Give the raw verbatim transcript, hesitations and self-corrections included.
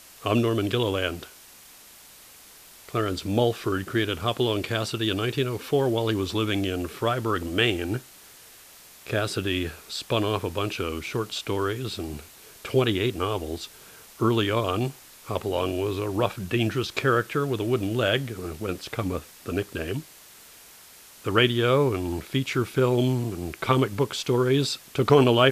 I'm Norman Gilliland. Clarence Mulford created Hopalong Cassidy in nineteen oh four while he was living in Fryeburg, Maine. Cassidy spun off a bunch of short stories and twenty-eight novels. Early on, Hopalong was a rough, dangerous character with a wooden leg, whence cometh the nickname. The radio and feature film and comic book stories took on the life